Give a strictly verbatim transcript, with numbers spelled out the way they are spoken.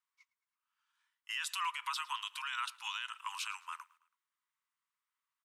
Y esto es lo que pasa cuando tú le das poder a un ser humano.